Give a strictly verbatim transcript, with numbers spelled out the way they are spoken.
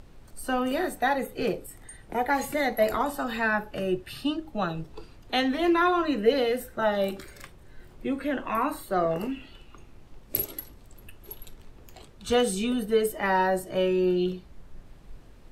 So yes, that is it. Like I said, they also have a pink one. And then not only this, like, you can also just use this as a